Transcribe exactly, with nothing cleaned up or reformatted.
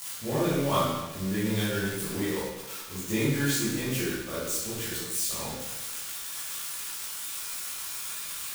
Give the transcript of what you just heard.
More than one, in digging underneath the wheel, was dangerously injured by the splinters of stone.